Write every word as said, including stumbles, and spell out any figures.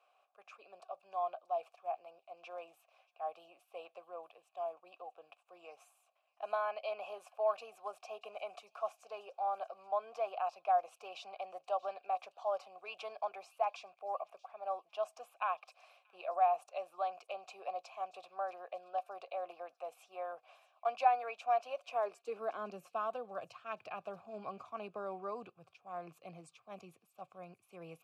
for treatment of non-life-threatening injuries. Gardaí say the road is now reopened for use. A man in his forties was taken into custody on Monday at a Garda station in the Dublin metropolitan region under Section four of the Criminal Justice Act. The arrest is linked into an attempted murder in Lifford earlier this year. On January twentieth, Charles Dooher and his father were attacked at their home on Connyborough Road, with Charles in his twenties suffering serious